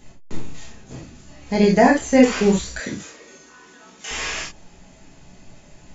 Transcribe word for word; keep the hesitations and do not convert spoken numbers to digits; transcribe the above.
редакция курск